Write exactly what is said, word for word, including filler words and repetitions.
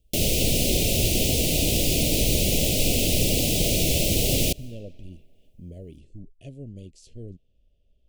Penelope marry whoever makes her